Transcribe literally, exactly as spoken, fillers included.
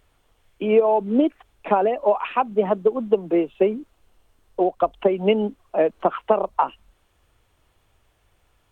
iyo mid kale oo axadii hadda u dambeysay uu qabtay nin takhtar ah